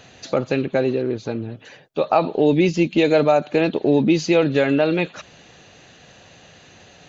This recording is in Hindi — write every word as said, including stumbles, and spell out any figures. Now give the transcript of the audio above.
परसेंट का रिजर्वेशन है। तो अब ओबीसी की अगर बात करें तो ओबीसी और जनरल में